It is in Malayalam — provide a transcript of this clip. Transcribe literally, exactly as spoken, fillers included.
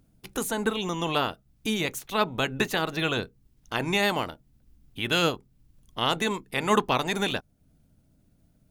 ഹെൽത്ത് സെന്ററിൽ നിന്നുള്ള ഈ എക്സ്ട്രാ ബെഡ് ചാർജുകള് അന്യായമാണ്. ഇത് ആദ്യം എന്നോട് പറഞ്ഞിരുന്നില്ല.